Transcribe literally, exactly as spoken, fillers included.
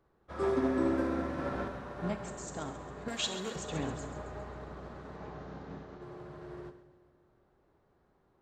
Next stop, Herschel Ripstrasse.